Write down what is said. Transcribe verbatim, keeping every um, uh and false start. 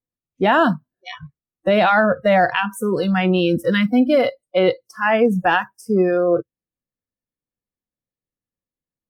Yeah. Yeah. They are, they are absolutely my needs. And I think it, it ties back to